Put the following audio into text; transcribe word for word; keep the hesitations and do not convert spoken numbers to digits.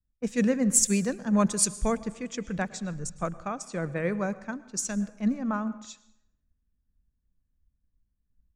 If you live in Sweden and want to support the future production of this podcast, you are very welcome to send any amount